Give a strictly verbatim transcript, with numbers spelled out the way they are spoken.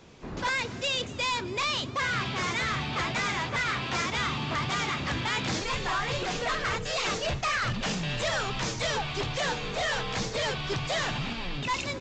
five, six, seven, eight. 받아라, 받아라, 받아라, 받아라. 안 받으면 너를 용서하지 않겠다. 쭉쭉쭉쭉쭉쭉쭉.